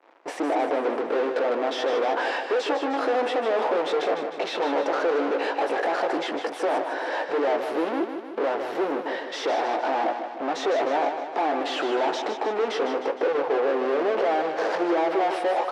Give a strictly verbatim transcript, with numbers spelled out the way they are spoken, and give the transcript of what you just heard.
לשים אדם ולדבר איתו על מה שהיה, ויש הורים אחרים שהם לא יכולים, שיש להם כישרונות אחרים, אז לקחת איש מקצוע ולהבין, להבין שמה שהיה פעם משולש טיפולי של מטפל הורה ילד, חייב להפוך